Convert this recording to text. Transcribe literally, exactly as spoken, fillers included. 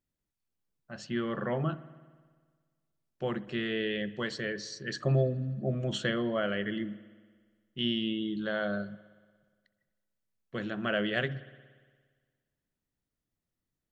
ha sido Roma, porque pues es, es como un, un museo al aire libre. Y la, pues las maravillas, arqui-